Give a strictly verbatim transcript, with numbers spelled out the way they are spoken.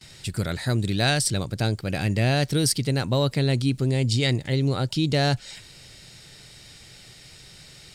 Syukur Alhamdulillah. Selamat petang kepada anda. Terus kita nak bawakan lagi pengajian ilmu akidah